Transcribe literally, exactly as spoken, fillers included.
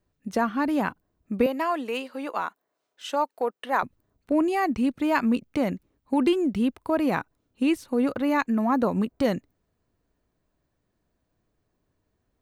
ᱡᱟᱦᱟᱸ ᱨᱮᱭᱟᱜ ᱵᱮᱱᱟᱣ ᱞᱟᱹᱭ ᱦᱳᱭᱳᱜᱼᱟ ᱥᱚᱠᱚᱴᱨᱟᱵ ᱯᱩᱱᱭᱟ ᱰᱷᱤᱯ ᱨᱮᱭᱟᱜ ᱢᱤᱫᱴᱟᱝ ᱦᱩᱰᱤᱧ ᱰᱷᱤᱯ ᱠᱚ ᱨᱮᱭᱟᱜ ᱦᱤᱸᱥ ᱦᱳᱭᱳᱜ ᱨᱮᱭᱟᱜ ᱱᱚᱣᱟ ᱫᱚ ᱢᱤᱫᱴᱟᱝ